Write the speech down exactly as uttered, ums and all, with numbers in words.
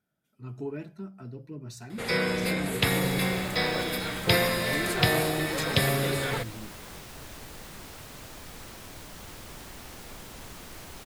La coberta, a doble vessant,